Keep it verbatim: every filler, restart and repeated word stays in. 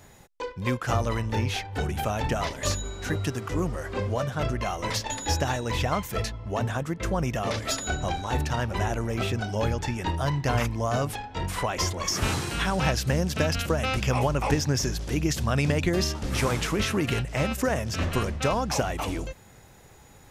New collar and leash, forty-five dollars. Trip to the groomer, one hundred dollars. Stylish outfit, one hundred twenty dollars. A lifetime of adoration, loyalty, and undying love, priceless. How has Man's Best Friend become one of business's biggest moneymakers? Join Trish Regan and friends for a dog's eye view